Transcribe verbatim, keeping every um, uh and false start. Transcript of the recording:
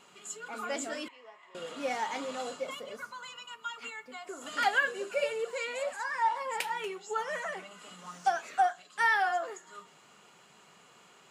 Especially if you love food. Yeah, and you know what this is. For believing in my weirdness. I love you, Katy Perry. I what? Uh, uh, oh.